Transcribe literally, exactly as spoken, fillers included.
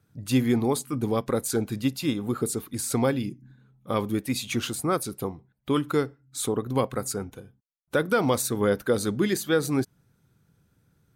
девяносто два процента детей, выходцев из Сомали, а в две тысячи шестнадцатом только сорок два процента. Тогда массовые отказы были связаны